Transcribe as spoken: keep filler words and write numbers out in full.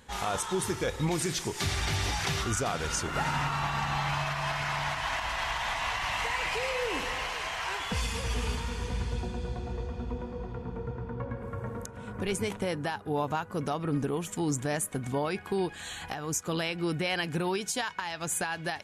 A spustite muzičku zavesu. Priznajte da u ovako dobrom društvu uz dvesta dvojku, evo uz kolegu Dejana Grujića, a evo sada